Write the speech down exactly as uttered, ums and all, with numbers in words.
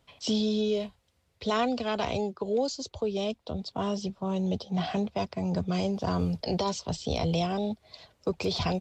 Sie planen gerade ein großes Projekt, und zwar, sie wollen mit den Handwerkern gemeinsam das, was sie erlernen, wirklich